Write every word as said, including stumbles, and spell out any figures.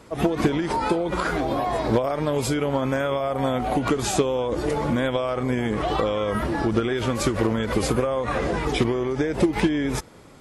Pot je lik tok varna oziroma nevarna, kakor so nevarni uh, udeleženci v prometu. Se pravi, če bodo ljudje tukaj